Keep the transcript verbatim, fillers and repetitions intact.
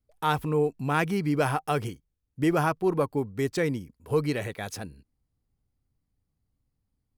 आफ्नो मागी विवाहअघि विवाहपूर्वको बेचैनी भोगिरहेका छन्।